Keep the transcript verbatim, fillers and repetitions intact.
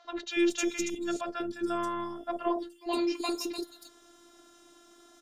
Czy jeszcze jakieś inne patenty na, na prąd? Mam już bardzo